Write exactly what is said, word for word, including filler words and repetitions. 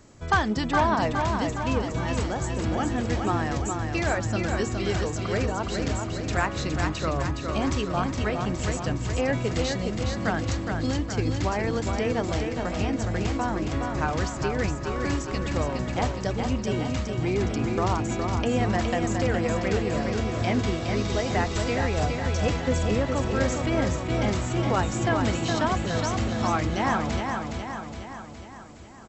Fun to drive. This vehicle has less than one hundred miles. Here are some of this vehicle's great options: traction control, anti-lock braking system, air conditioning, front, Bluetooth wireless data link for hands-free phone, power steering, cruise control, F W D, rear defrost, A M F M stereo radio, M P three playback stereo. Take this vehicle for a spin and see why so many shoppers are now